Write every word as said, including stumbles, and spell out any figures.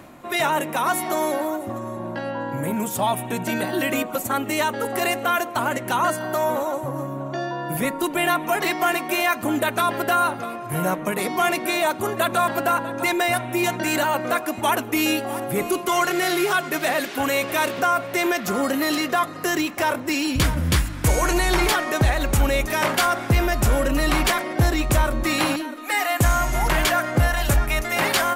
प्यार कास्तों मैनू सॉफ्ट जी मेलड़ी पसंद आ तू करे ताड़ ताड़ कास्तों वे तू बिना पढ़े बन के आ गुंडा टॉपदा बिना पढ़े बन के आ गुंडा टॉपदा ते मैं अद्धी अद्धी रात तक पढ़दी वे तू तोड़ने ली हड्ड वैल पुणे करदा ते मैं जोड़ने ली डॉक्टरी करदी तोड़ने ली हड्ड वैल पुणे करदा ते मैं जोड़ने ली डॉक्टरी करदी।